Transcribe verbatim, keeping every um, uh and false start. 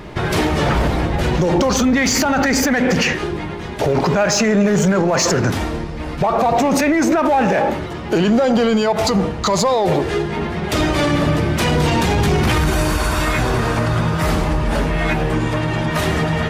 Doktorsun diye işi sana teslim ettik. Korkup her şeyi eline yüzüne bulaştırdın. Bak patron senin yüzüne bu halde. Elimden geleni yaptım. Kaza oldu.